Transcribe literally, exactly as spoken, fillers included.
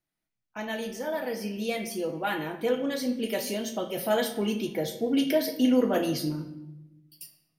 Analitzar la resiliència urbana té algunes implicacions pel que fa a les polítiques públiques i l'urbanisme.